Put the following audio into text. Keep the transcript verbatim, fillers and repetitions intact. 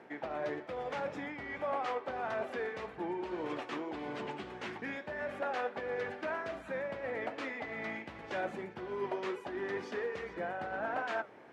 E vai tomar de volta seu posto. E dessa vez pra sempre já sinto você chegar.